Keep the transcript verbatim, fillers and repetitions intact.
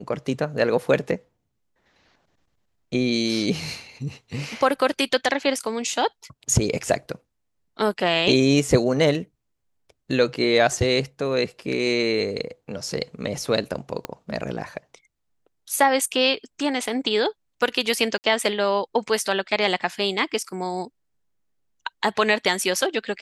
cortito, de algo fuerte. Y Por cortito te refieres como un shot. sí, exacto. Ok. Y según él, lo que hace esto es que, no sé, me suelta un poco, me relaja. ¿Sabes qué tiene sentido? Porque yo siento que hace lo opuesto a lo que haría la cafeína, que es como a ponerte ansioso. Yo creo que